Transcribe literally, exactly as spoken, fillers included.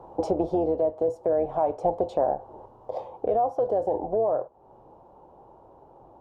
to be heated at this very high temperature. It also doesn't warp.